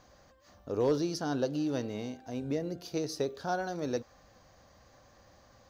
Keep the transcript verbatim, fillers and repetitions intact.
रोज़ी सां लॻी वञे ऐं ॿियनि खे सेखारण में लॻी